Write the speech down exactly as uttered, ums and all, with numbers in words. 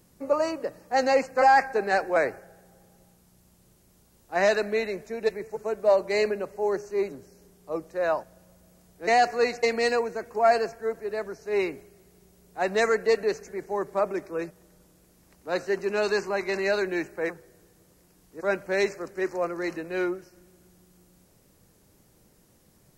believed it. And they start acting that way. I had a meeting two days before a football game in the Four Seasons Hotel. The athletes came in. It was the quietest group you'd ever seen. I never did this before publicly. But I said, you know, this is like any other newspaper. The front page for people who want to read the news.